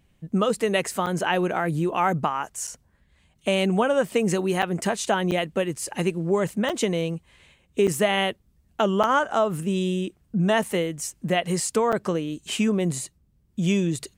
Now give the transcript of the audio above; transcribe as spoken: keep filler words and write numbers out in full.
most index funds, I would argue, are bots. And one of the things that we haven't touched on yet, but it's, I think, worth mentioning, is that a lot of the methods that historically humans used